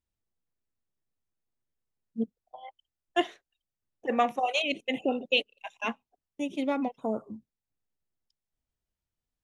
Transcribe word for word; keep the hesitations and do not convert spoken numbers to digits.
แต่บางฟอร์นี่เป็นคนเก่งนะคะ นี่คิดว่าบางคน